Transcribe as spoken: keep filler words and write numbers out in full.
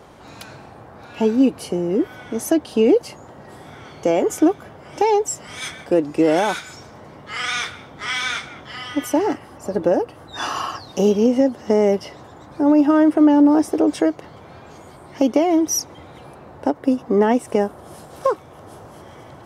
Hey, you two. You're so cute. Dance, look. Dance. Good girl. What's that? Is that a bird? It is a bird. Are we home from our nice little trip? Hey, dance. Puppy. Nice girl.